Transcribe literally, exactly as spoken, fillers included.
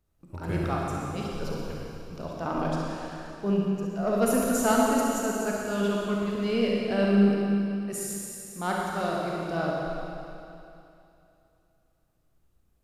Okay. Angebracht sind, nicht? Also, und auch damals. Und, aber was interessant ist, das hat, sagt der Jean-Paul Pirnet, ähm, es mag zwar eben da